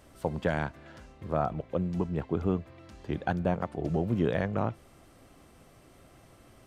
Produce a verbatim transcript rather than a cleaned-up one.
phòng trà và một album nhạc quê hương, thì anh đang ấp ủ bốn cái dự án đó.